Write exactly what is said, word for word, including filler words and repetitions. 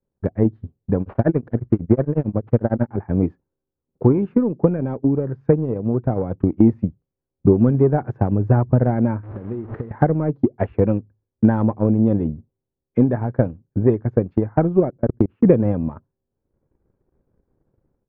ga aiki da misalin karfe biyar na yammacin ranar Alhamis. Ku yi shirin kunna na'urar sanyaya mota wato A C domin dai za a samu zafin rana da zai kai har maki ashirin na ma'aunin yanayi, inda hakan zai kasance har zuwa karfe shida na yamma.